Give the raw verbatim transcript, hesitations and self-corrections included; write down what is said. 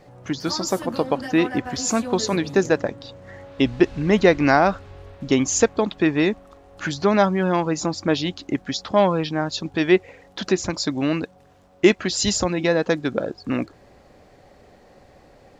plus deux cent cinquante en portée et plus cinq pour cent de vitesse d'attaque. Et Méga Gnar gagne soixante-dix P V, plus deux en armure et en résistance magique, et plus trois en régénération de P V toutes les cinq secondes, et plus six en dégâts d'attaque de base. Donc,